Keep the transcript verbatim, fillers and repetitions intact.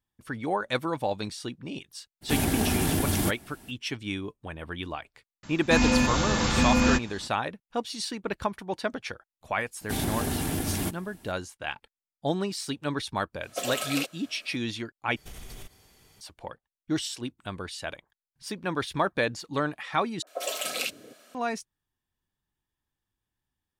for your ever-evolving sleep needs, so you can choose what's right for each of you whenever you like. Need a bed that's firmer or softer on either side? Helps you sleep at a comfortable temperature, quiets their snores. Sleep Number does that. Only Sleep Number smart beds let you each choose your I support, your Sleep Number setting. Sleep Number smart beds learn how you analyze